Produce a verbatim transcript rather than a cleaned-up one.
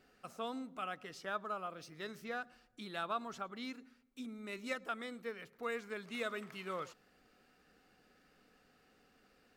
razón para que se abra la residencia y la vamos a abrir inmediatamente después del día veintidós.